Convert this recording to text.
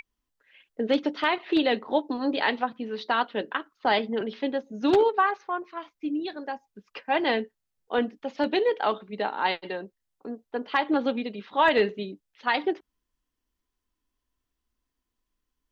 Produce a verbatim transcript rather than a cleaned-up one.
Dann sehe ich total viele Gruppen, die einfach diese Statuen abzeichnen und ich finde es sowas von faszinierend, dass sie das können und das verbindet auch wieder einen und dann teilt man so wieder die Freude. Sie zeichnet